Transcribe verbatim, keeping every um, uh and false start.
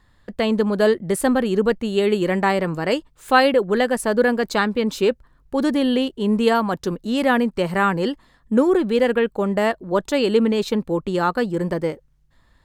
இருபத்தைந்து முதல் டிசம்பர் இருபத்தி ஏழு, இரண்டாயிரம் வரை ஃபைட் உலக சதுரங்க சாம்பியன்ஷிப் புதுதில்லி, இந்தியா மற்றும் ஈரானின் தெஹ்ரானில் நூறு வீரர்கள் கொண்ட ஒற்றை எலிமினேஷன் போட்டியாக இருந்தது.